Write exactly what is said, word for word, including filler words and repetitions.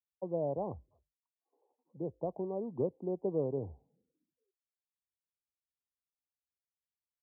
å være. Dette kunne jo godt lete være.